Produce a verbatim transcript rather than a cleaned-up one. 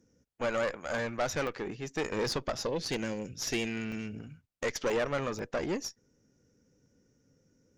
Bueno, en base a lo que dijiste, eso pasó sin, sin explayarme en los detalles.